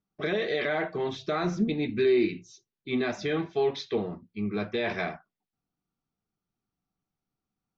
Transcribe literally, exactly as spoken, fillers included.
Su madre era Constance Minnie Blades, y nació en Folkestone, Inglaterra.